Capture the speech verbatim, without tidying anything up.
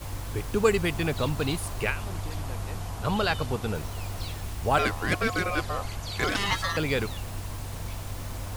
పెట్టుబడి పెట్టిన company scam అని తేలిందంటే నమ్మలేకపోతున్నాను. వాళ్ళు కలిగారు.